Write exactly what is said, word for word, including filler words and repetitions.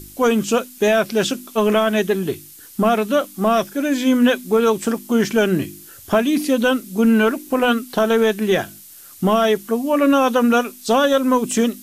goýunça bäýatlaşyk eglan edildi. Marada maska rejimine gözegçilik güýçlerini polisiýadan günnelik bilen talep edilýär. Maýyply bolan adamlar zaýalmak üçin